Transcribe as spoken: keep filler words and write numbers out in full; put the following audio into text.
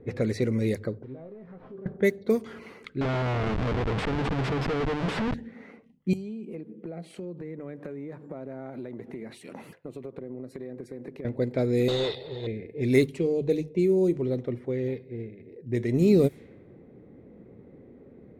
establecieron medidas cautelares a su respecto, la revocación de su licencia de conducir y el plazo de noventa días para la investigación. Nosotros tenemos una serie de antecedentes que dan cuenta de eh, el hecho delictivo y por lo tanto él fue eh, detenido.